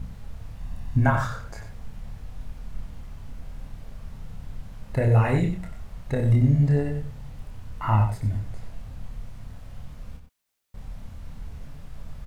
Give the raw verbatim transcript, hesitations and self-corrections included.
Nacht. Der Leib der Linde atmet.